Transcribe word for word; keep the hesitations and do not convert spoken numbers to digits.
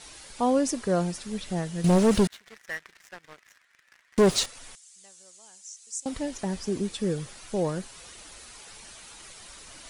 Always a girl has to pretend that never did she consent to dissemblance, which, nevertheless, is sometimes absolutely true, for